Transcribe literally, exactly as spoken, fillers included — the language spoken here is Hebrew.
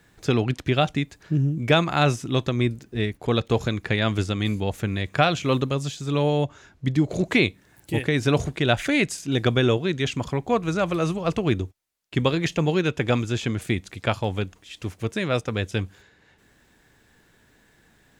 רוצה להוריד פיראטית, mm-hmm. גם אז לא תמיד uh, כל התוכן קיים וזמין באופן uh, קל, שלא לדבר על זה שזה לא בדיוק חוקי. כן. אוקיי? זה לא חוקי להפיץ, לגבי להוריד, יש מחלוקות וזה, אבל עזבו, אל תורידו. כי ברגע שאתה מוריד, אתה גם זה שמפיץ, כי ככה עובד שיתוף קבצים, ואז אתה בעצם